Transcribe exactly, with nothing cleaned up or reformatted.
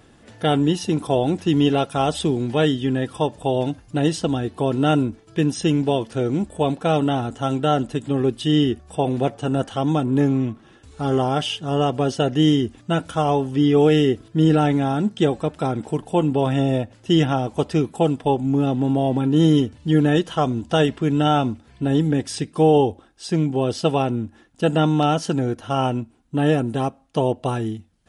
การมีสิ่งของที่มีราคาสูงไว้อยู่ในครอบครองในสมัยก่อนนั้นเป็นสิ่งบอกถึงความก้าวหน้าทางด้านเทคโนโลยีของวัฒนธรรมอันหนึ่งอาราชอาราบาซาดีนักข่าว วี โอ เอ มีรายงานเกี่ยวกับการขุดค้นบ่อแฮที่หาก็ถูกค้นพบเมื่อมมมานี้อยู่ในถ้ำใต้พื้นน้ำในเม็กซิโกซึ่งบัวสวรรค์จะนำมาเสนอทานในอันดับต่อไป